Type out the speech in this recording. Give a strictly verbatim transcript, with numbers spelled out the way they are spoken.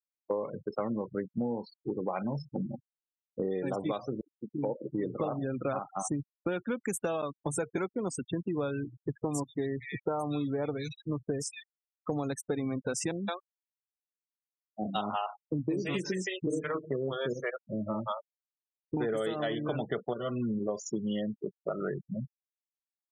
empezaron los ritmos urbanos como eh, las sí. bases del hip hop y el rap. Y el rap sí. Pero creo que estaba, o sea, creo que en los ochenta igual es como que estaba muy verde, no sé, como la experimentación. Ajá. Entonces, sí, sí, sí, sí, creo que puede ser. Ajá. Pero ahí, ahí como que fueron los cimientos, tal vez, ¿no?